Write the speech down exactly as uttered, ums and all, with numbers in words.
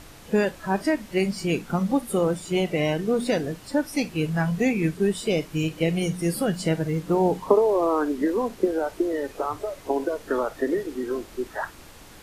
그 타적 정시 강부소 시에 루셀 첩식이 낭도 유구시에디 개미 지손 제버리도 그런 지손 제자한테 담다 동다 제가 되는 지손 기타